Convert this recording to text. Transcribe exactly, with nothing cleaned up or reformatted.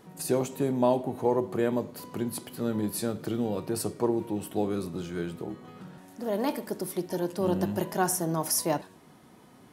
Все още малко хора приемат принципите на медицина три нула. Те са първото условие, за да живееш дълго. Добре, нека като в литературата mm. прекрасен нов свят.